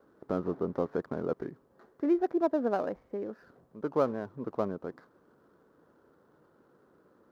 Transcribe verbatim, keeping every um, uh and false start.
spędzę ten czas jak najlepiej. Czyli zaklimatyzowałeś się już? Dokładnie, dokładnie tak.